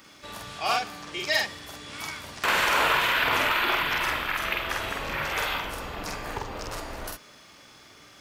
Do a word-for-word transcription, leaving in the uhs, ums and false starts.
और ठीक है?